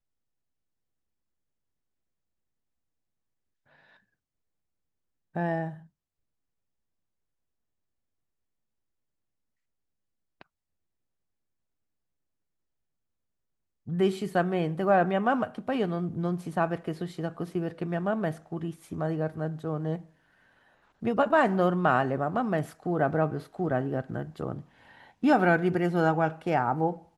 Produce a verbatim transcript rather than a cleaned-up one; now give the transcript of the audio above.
Eh, decisamente. Guarda, mia mamma, che poi io non, non si sa perché sono uscita così, perché mia mamma è scurissima di carnagione. Mio papà è normale, ma mamma è scura, proprio scura di carnagione. Io avrò ripreso da qualche avo.